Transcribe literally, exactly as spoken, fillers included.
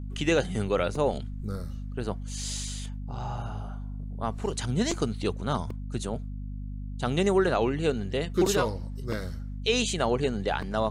기대가 되는 거라서. 네. 그래서 아, 아 포르 작년에 건너뛰었구나. 그죠? 작년에 원래 나올 해였는데 포르자 네. 에잇이 나올 해였는데 안 나왔.